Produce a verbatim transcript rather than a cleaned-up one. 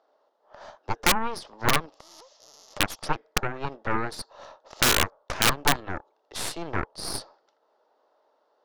But there is one strict Korean verse for a kinda note. She notes,